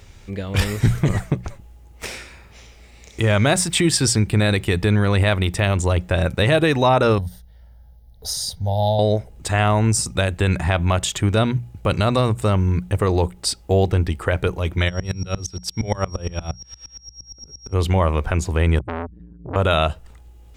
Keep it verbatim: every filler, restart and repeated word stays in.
going. Yeah, Massachusetts and Connecticut didn't really have any towns like that. They had a lot of small towns that didn't have much to them, but none of them ever looked old and decrepit like Marion does. It's more of a, uh, it was more of a Pennsylvania. But, uh,